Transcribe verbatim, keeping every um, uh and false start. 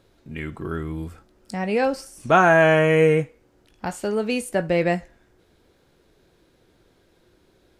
New groove. Adios. Bye. Hasta la vista, baby.